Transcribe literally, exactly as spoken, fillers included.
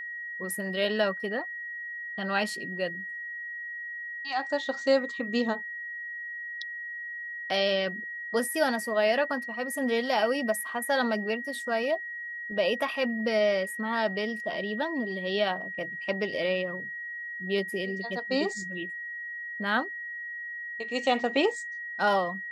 وسندريلا وكده، كانوا عشق بجد. ايه اكتر شخصية بتحبيها؟ آه بصي، وانا صغيرة كنت بحب سندريلا قوي، بس حاسة لما كبرت شوية بقيت احب آه، اسمها بيل تقريبا، اللي هي كانت بتحب القراية وبيوتي، اللي كانت بتلبس ذا بيست. نعم. فكرتي انت بيست. اه.